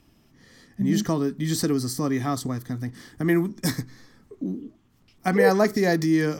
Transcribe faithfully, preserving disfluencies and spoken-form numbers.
And mm-hmm. you just called it, you just said it was a slutty housewife kind of thing. I mean, I mean, I like the idea